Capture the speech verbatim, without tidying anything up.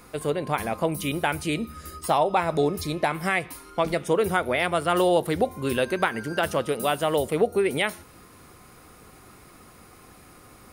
Số điện thoại là không chín tám chín sáu ba bốn chín tám hai hoặc nhập số điện thoại của em vào Zalo và Facebook gửi lời kết bạn để chúng ta trò chuyện qua Zalo Facebook quý vị nhé.